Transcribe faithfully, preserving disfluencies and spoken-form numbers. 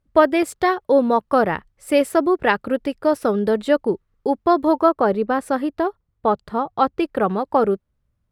ପଦେଷ୍ଟା ଓ ମକରା ସେସବୁ ପ୍ରାକୃତିକ ସୌନ୍ଦର୍ଯ୍ୟକୁ ଉପଭୋଗ କରିବା ସହିତ ପଥ ଅତିକ୍ରମ କରୁ ।